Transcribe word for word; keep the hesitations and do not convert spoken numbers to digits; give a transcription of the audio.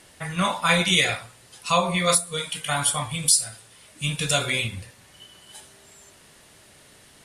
had no idea how he was going to transform himself into the wind.